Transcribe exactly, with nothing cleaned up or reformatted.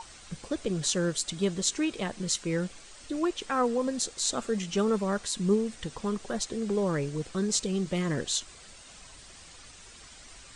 The clipping serves to give the street atmosphere in which our woman's suffrage Joan of Arcs moved to conquest and glory with unstained banners.